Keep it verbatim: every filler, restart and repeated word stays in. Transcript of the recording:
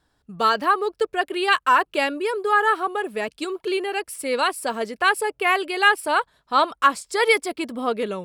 बाधा मुक्त प्रक्रिया आ कैम्बियम द्वारा हमर वैक्यूम क्लीनरक सेवा सहजतासँ कयल गेलासँ हम आश्चर्यचकित भऽ गेलहुँ।